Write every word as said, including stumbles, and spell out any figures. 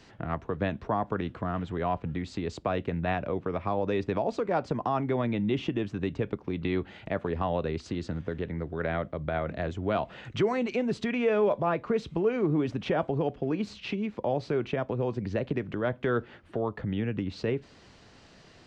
uh, prevent property crimes. We often do see a spike in that over the holidays. They've also got some ongoing initiatives that they typically do every holiday season that they're getting the word out about as well. Joined in the studio by Chris Blue, who is the Chapel Hill Police Chief, also Chapel Hill's Executive Director for Community Safety.